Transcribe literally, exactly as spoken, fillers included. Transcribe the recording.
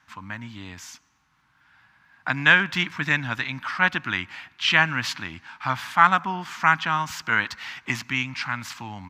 for many years. And know deep within her that incredibly, generously, her fallible, fragile spirit is being transformed.